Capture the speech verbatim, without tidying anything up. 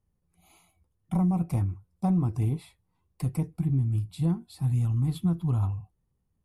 Remarquem, tanmateix, que aquest primer mitjà seria el més natural.